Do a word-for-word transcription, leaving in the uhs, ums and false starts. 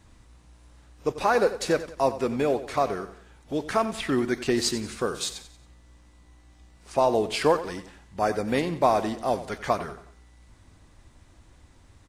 The pilot tip of the mill cutter will come through the casing first, followed shortly by the main body of the cutter.